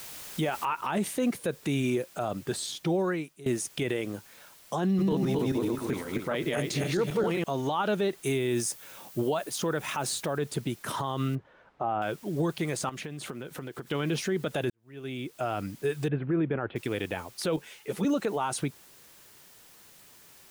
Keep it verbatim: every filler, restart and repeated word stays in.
Yeah, I, I think that the um, the story is getting unbelievably clear, right? Yeah, and to your point, a lot of it is what sort of has started to become uh, working assumptions from the from the crypto industry, but that is really um, that has really been articulated now. So if we look at last week.